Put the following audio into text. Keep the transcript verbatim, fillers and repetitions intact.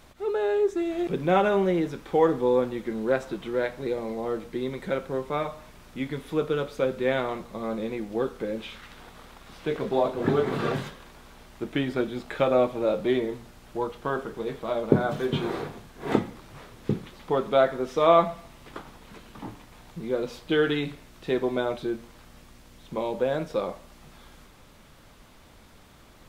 Amazing! But not only is it portable and you can rest it directly on a large beam and cut a profile, you can flip it upside down on any workbench, stick a block of wood in there. The piece I just cut off of that beam works perfectly, five and a half inches. Support the back of the saw. You got a sturdy, table-mounted, small bandsaw.